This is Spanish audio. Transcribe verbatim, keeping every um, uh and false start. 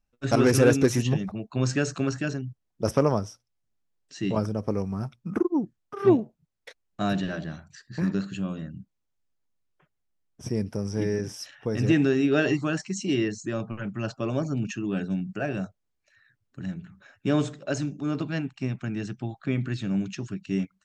Es Tal que vez no, era no especismo. escuché. ¿Cómo, cómo es que, hace- cómo es que hacen? Las palomas. ¿Cómo Sí. hace una paloma? Ru, ¿Cómo? ru. Ah, ya, ya. Es que no te he escuchado bien. Sí, Y entonces puede ser. entiendo, igual, igual es que sí es, digamos, por ejemplo, las palomas en muchos lugares son plaga, por ejemplo. Digamos, hace un un dato que, que aprendí hace poco que me impresionó mucho fue que